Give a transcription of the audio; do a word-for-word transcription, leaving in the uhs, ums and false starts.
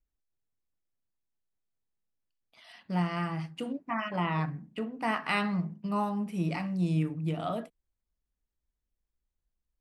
Là chúng ta làm, chúng ta ăn, ngon thì ăn nhiều, dở